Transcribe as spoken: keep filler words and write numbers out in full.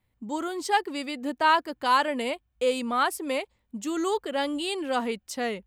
बुरुंशक विविधताक कारणेँ एहि मासमे जुलुक रङ्गीन रहैत छै।